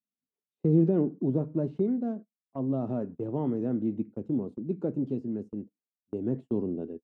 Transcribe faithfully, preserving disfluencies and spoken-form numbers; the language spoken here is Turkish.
Seyirden uzaklaşayım da Allah'a devam eden bir dikkatim olsun. Dikkatim kesilmesin demek zorundadır.